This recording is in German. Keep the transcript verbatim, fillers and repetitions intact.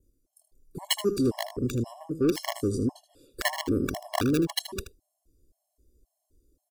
Dafür die Unternehmen Rohstoffe sind, kann man in einem anderen